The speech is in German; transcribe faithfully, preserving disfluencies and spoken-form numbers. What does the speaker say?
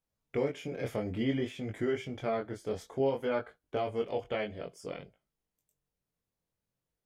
Deutschen Evangelischen Kirchentages das Chorwerk "Da wird auch dein Herz sein".